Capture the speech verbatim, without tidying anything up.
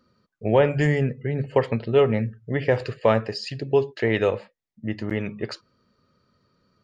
When doing reinforcement learning, we have to find a suitable trade-off between expectations